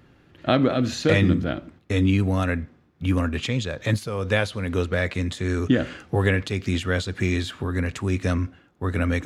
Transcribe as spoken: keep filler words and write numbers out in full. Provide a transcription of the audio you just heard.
I, I was certain and, of that. And you wanted you wanted to change that. And so that's when it goes back into, yeah. we're going to take these recipes, we're going to tweak them, we're going to make